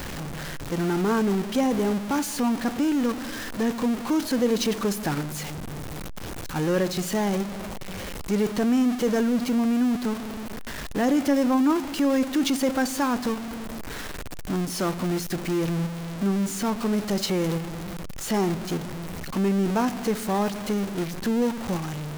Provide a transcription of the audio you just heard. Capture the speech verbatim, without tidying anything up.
Per una mano, un piede, a un passo, a un capello dal concorso delle circostanze. Allora ci sei? Direttamente dall'ultimo minuto? La rete aveva un occhio e tu ci sei passato? Non so come stupirmi, non so come tacere. Senti come mi batte forte il tuo cuore.